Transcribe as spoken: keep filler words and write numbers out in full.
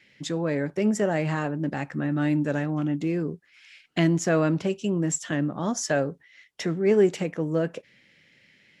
enjoy or things that I have in the back of my mind that I want to do. And so I'm taking this time also to really take a look